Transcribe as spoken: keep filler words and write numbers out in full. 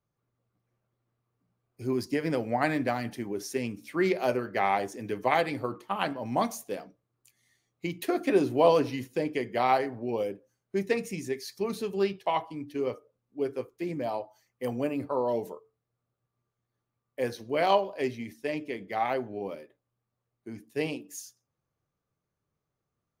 who was giving the wine and dine to was seeing three other guys and dividing her time amongst them. He took it as well as you think a guy would who thinks he's exclusively talking to a, with a female and winning her over. As well as you think a guy would who thinks